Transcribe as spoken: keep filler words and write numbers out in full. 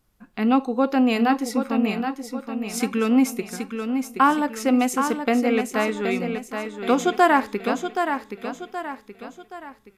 Ενώ ακουγόταν η ενάτη συμφωνία. Συγκλονίστηκα. Συγκλονίστηκα. Άλλαξε μέσα σε πέντε λεπτά η ζωή μου. Τόσο ταράχτηκα. Τόσο ταράχτηκα.